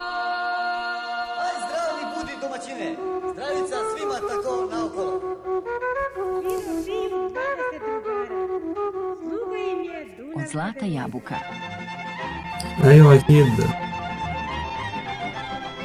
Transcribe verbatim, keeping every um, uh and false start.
Aj zdravi budi domaćine, zdravica svima tako naokolo. Živu, živu, dvadeset drugara, sluga im je Dunav. Od Zlata jabuka. Ajoj, kid.